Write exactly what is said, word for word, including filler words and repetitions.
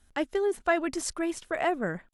I feel as if I were disgraced forever.